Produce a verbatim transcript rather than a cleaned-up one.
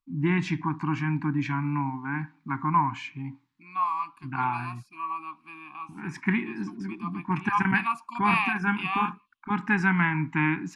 dieci quattrocentodiciannove, la conosci? No, anche quella adesso la vado a vedere, a Scri- subito, perché corteseme- l'ho appena scoperti, cortesem- eh. cor- cortesemente